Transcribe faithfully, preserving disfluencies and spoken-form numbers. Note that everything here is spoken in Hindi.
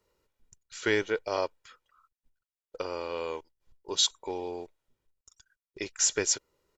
फिर आप अ, उसको एक स्पेसिफिक